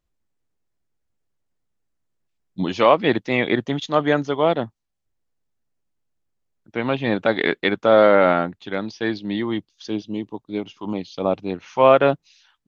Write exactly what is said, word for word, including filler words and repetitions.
Jovem, ele tem, ele tem vinte e nove anos agora. Então imagina, ele tá, ele tá tirando seis mil e seis mil e poucos euros por mês, o salário dele. Fora